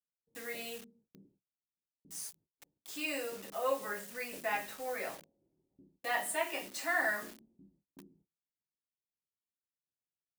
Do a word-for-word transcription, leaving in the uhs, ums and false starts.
three cubed over three factorial. That second term